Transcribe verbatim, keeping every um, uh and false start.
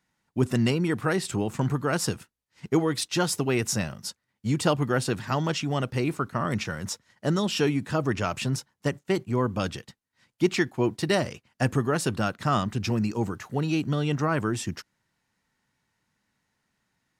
with the Name Your Price tool from Progressive. It works just the way it sounds. You tell Progressive how much you want to pay for car insurance, and they'll show you coverage options that fit your budget. Get your quote today at Progressive dot com to join the over twenty-eight million drivers who... Tr-